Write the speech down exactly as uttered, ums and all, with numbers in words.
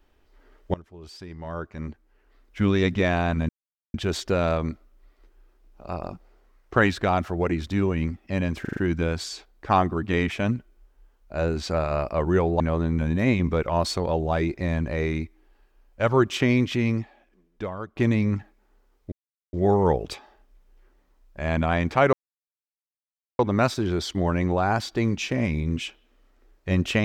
wonderful to see Mark and Julie again, and just um, uh, praise God for what he's doing in and through this congregation as uh, a real light, you know, in the name, but also a light in a ever-changing, darkening world. And I entitled the message this morning, Lasting Change in Change